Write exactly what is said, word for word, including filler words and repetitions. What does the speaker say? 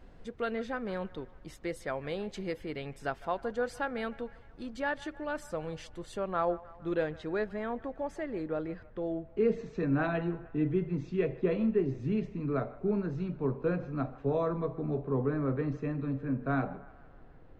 de planejamento, especialmente referentes à falta de orçamento e de articulação institucional. Durante o evento, o conselheiro alertou: esse cenário evidencia que ainda existem lacunas importantes na forma como o problema vem sendo enfrentado.